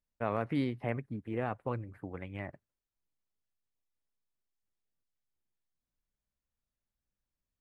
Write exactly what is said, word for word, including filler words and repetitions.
แบบว่าพี่ใช้ไม่กี่ปีแล้วอะพวกหนึ่งศูนย์อะไรเงี้ย